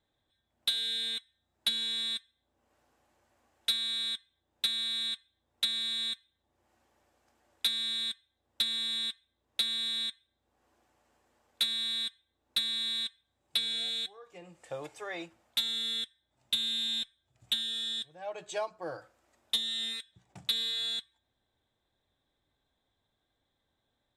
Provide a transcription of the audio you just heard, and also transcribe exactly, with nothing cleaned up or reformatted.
Working. Code three. Without a jumper.